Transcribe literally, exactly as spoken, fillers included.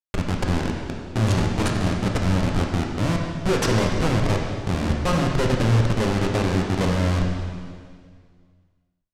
Io